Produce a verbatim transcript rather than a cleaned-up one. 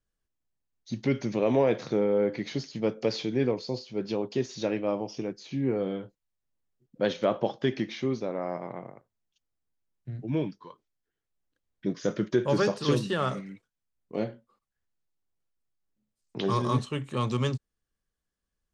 qui peut te vraiment être euh, quelque chose qui va te passionner dans le sens où tu vas te dire, OK, si j'arrive à avancer là-dessus, euh, bah, je vais apporter quelque chose à la, Mm. au monde, quoi. Donc ça peut peut-être te En fait, sortir aussi, un, du... Ouais, vas-y, un, un vas-y. truc, un domaine